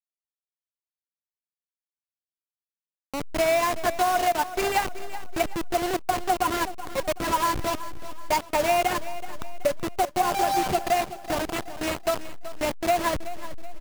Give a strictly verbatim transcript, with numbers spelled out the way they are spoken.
Alta torre vacía y escuché unos pasos bajar, que venía bajando la escalera del piso cuatro al piso tres, se venía subiendo de tres al